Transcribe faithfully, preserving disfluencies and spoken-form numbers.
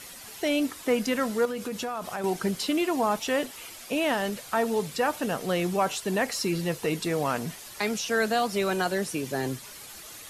think they did a really good job. I will continue to watch it, and I will definitely watch the next season if they do one. I'm sure they'll do another season.